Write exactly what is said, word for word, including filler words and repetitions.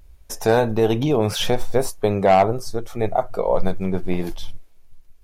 Der Regierungschef Westbengalens wird von den Abgeordneten gewählt.